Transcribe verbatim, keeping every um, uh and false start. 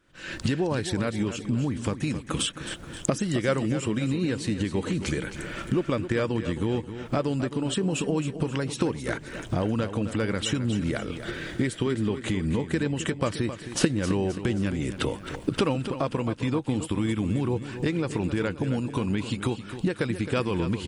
Llevó a escenarios muy fatídicos. Así llegaron Mussolini y así llegó Hitler. Lo planteado llegó a donde conocemos hoy por la historia, a una conflagración mundial. Esto es lo que no queremos que pase, señaló Peña Nieto. Trump ha prometido construir un muro en la frontera común con México y ha calificado a los mexicanos